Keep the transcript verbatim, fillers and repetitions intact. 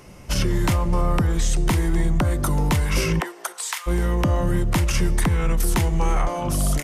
She on my wrist, baby, make a wish. You could sell your Rari, but you can't afford my outfit.